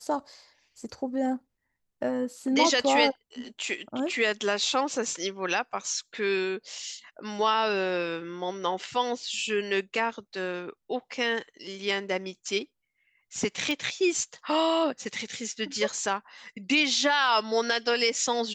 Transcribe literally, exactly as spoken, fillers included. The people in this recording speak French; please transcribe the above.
ça. C'est trop bien. Euh, sinon, Déjà, tu es, toi, tu, ouais, tu as de la chance à ce niveau-là parce que moi, euh, mon enfance, je ne garde euh, aucun lien d'amitié. C'est très triste. Oh, c'est très triste de dire ça. Déjà, mon adolescence,